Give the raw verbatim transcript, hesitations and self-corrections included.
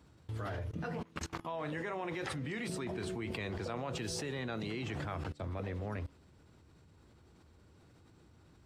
Friday. Okay. Oh, and you're going to want to get some beauty sleep this weekend because I want you to sit in on the Asia conference on Monday morning.